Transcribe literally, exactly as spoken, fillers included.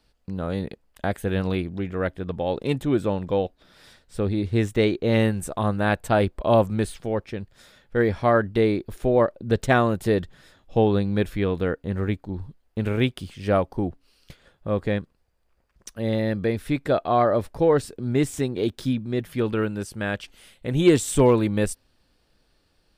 you know, accidentally redirected the ball into his own goal. So he his day ends on that type of misfortune. Very hard day for the talented holding midfielder Enrique Enrique João. Okay. And Benfica are, of course, missing a key midfielder in this match, and he is sorely missed.